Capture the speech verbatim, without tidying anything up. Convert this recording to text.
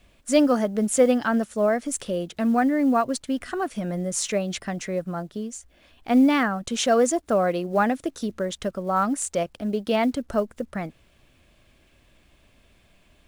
Zingle had been sitting on the floor of his cage and wondering what was to become of him in this strange country of monkeys. And now, to show his authority, one of the keepers took a long stick and began to poke the prince.